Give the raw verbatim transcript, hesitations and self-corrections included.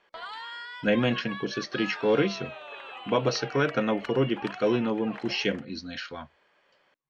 Найменшеньку сестричку Орисю баба Секлета на вгороді під калиновим кущем і знайшла.